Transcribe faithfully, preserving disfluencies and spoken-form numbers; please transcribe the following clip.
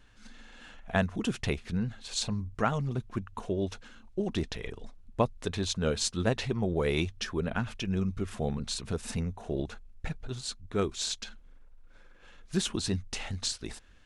and would have taken some brown liquid called Audit-ale, but that his nurse led him away to an afternoon performance of a thing called Pepper's Ghost. This was intensely